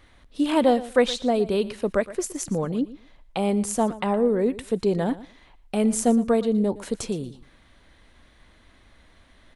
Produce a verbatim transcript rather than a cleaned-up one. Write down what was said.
He had a fresh laid egg for breakfast this morning, and some arrowroot for dinner, and some bread and milk for tea.